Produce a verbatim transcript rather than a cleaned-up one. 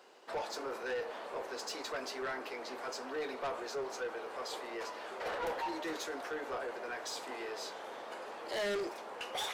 Bottom of the of this T twenty rankings, you've had some really bad results over the past few years. What can you do to improve that over the next few years? Um,